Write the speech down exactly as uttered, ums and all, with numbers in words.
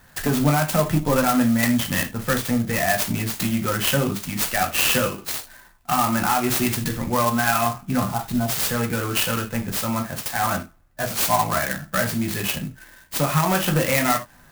Because when I tell people that I'm in management, the first thing that they ask me is, do you go to shows? Do you scout shows? Um, and obviously it's a different world now. You don't have to necessarily go to a show to think that someone has talent as a songwriter or as a musician. So how much of the A and R